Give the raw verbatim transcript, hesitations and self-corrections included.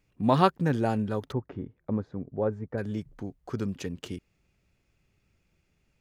ꯃꯍꯥꯛꯅ ꯂꯥꯟ ꯂꯥꯎꯊꯣꯛꯈꯤ ꯑꯃꯁꯨꯡ ꯋꯥꯖꯖꯤꯀꯥ ꯂꯤꯒꯄꯨ ꯈꯨꯗꯨꯝ ꯆꯟꯈꯤ꯫